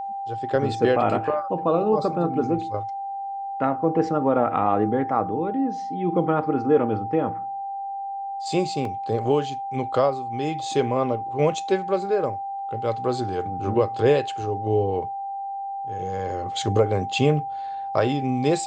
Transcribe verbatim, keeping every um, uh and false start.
Já ficar me Não esperto aqui separar. pra Bom, falando no próximo Campeonato domingo, Brasileiro, sabe? tá acontecendo agora a Libertadores e o Campeonato Brasileiro ao mesmo tempo? Sim, sim. Tem, hoje, no caso, meio de semana. Ontem teve Brasileirão, Campeonato Brasileiro. Jogou Uhum. Atlético, jogou é, acho que o Bragantino. Aí, nesse